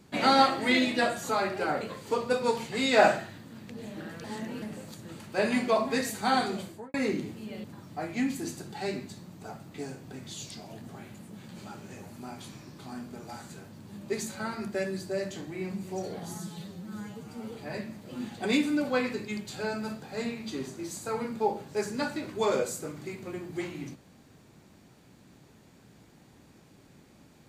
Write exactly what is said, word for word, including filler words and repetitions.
Can't read upside down. Put the book here. Then you've got this hand free. I use this to paint that good, big, strong brain. My little mouse who climbed the ladder. This hand then is there to reinforce. Okay? And even the way that you turn the pages is so important. There's nothing worse than people who read